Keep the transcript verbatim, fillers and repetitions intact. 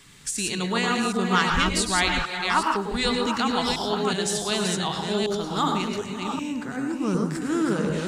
See, in the way I'm moving my hips right, I for real think I'm a whole Venezuelan, a whole Colombian. Man, girl, you look good.